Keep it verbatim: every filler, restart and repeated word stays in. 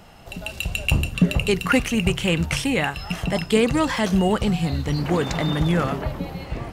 It quickly became clear that Gabriel had more in him than wood and manure.